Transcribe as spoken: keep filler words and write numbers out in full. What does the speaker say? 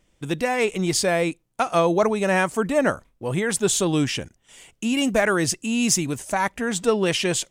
to the day and you say, uh-oh, what are we going to have for dinner? Well, here's the solution. Eating better is easy with Factor's delicious